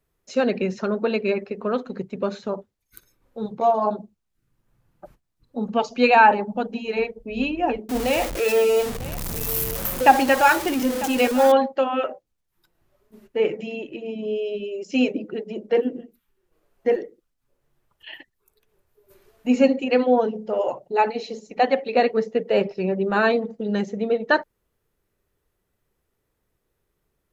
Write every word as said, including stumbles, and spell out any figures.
che sono quelle che, che conosco che ti posso un po', un po' spiegare, un po' dire qui alcune. E mi è capitato anche di sentire molto de- di, i- sì, di, di- del- del- di sentire molto la necessità di applicare queste tecniche di mindfulness e di meditazione